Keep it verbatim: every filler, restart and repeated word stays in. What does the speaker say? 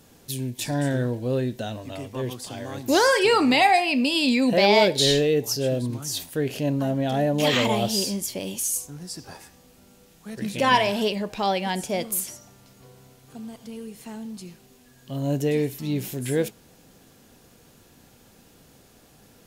Turner, Willie, I don't know. There's pirates. Will you marry me, you hey, bitch? Look, it's um, it's freaking. I mean, I am like a loss. I hate his face. Elizabeth, where did you gotta hate her polygon tits. From that day we found you. On that day we you for drift.